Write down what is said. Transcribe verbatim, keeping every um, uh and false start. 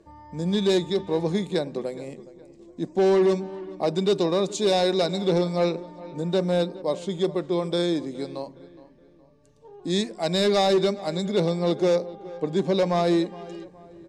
നിന്നിലേക്ക് പ്രവഹിക്കാൻ തുടങ്ങി. ഇപ്പോഴും അതിന്റെ തുടർച്ചയായുള്ള അനുഗ്രഹങ്ങൾ നിന്റെ മേൽ വർഷിക്കപ്പെട്ടുകൊണ്ടേയിരിക്കുന്നു. ഈ അനേകായിരം അനുഗ്രഹങ്ങൾക്ക് പ്രതിഫലമായി